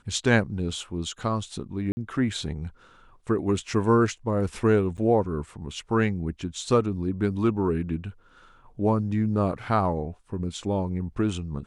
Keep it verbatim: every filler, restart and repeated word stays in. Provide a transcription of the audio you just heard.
Its dampness was constantly increasing, for it was traversed by a thread of water from a spring which had suddenly been liberated, one knew not how, from its long imprisonment.